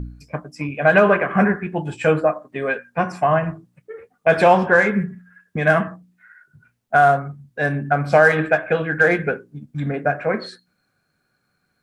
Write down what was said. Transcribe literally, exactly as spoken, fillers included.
cup of tea. And I know like a hundred people just chose not to do it. That's fine. That's y'all's grade, you know? Um, and I'm sorry if that kills your grade, but you made that choice.